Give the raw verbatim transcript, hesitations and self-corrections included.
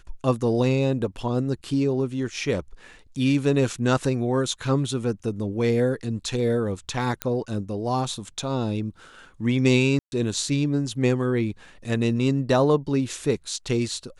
of the land upon the keel of your ship, even if nothing worse comes of it than the wear and tear of tackle and the loss of time, remains in a seaman's memory and an indelibly fixed taste